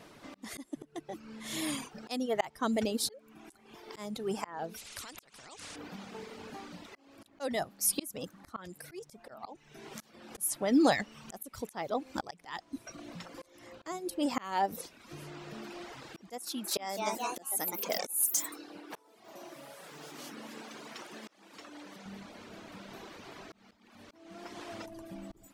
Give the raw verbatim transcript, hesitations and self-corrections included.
any of that combination. And we have Concert Girl. Oh no, excuse me, Concrete Girl. The Swindler. That's a cool title. I like that. And we have Duchy Jen, yeah, the Sunkissed.